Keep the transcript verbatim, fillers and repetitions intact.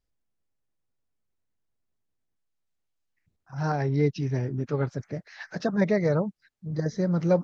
हाँ ये चीज है, ये तो कर सकते हैं. अच्छा मैं क्या कह रहा हूँ, जैसे मतलब